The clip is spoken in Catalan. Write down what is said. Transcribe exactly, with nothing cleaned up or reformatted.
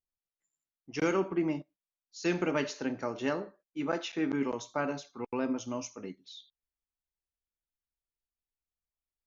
Jo era el primer: sempre vaig trencar el gel i vaig fer viure als pares problemes nous per a ells.